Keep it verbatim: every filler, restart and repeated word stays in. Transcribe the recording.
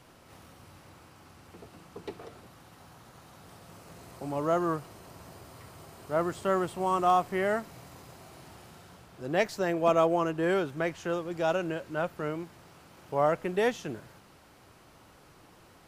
Pull my rubber, rubber service wand off here. The next thing what I want to do is make sure that we got enough room for our conditioner.